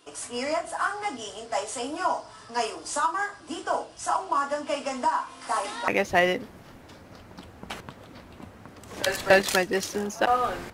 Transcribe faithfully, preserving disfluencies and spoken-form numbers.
Experience ang naghihintay sa inyo ngayong summer dito sa Umagang Kay Ganda. I guess I did. Judge my distance.